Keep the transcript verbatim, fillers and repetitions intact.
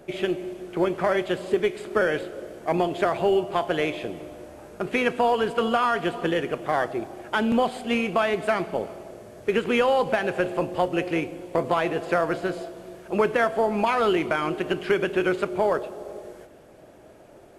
to encourage a civic spirit amongst our whole population. And Fianna Fáil is the largest political party and must lead by example, because we all benefit from publicly provided services and we're therefore morally bound to contribute to their support.